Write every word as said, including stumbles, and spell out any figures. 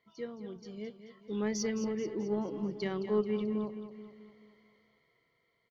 byo mu gihe umaze muri uwo muryango birimo